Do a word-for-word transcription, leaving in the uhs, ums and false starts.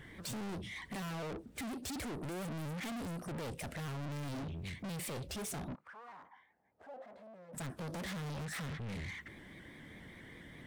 ที่เราที่ที่ถูกเลือกนี้ให้มาอินคูเบตกับเราในในเฟสที่สองเพื่อเพื่อพัฒนาจากโปรโตไทป์ค่ะ